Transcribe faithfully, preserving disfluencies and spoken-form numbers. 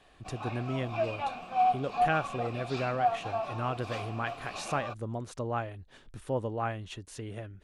into the Nemean wood. He looked carefully in every direction in order that he might catch sight of the monster lion before the lion should see him.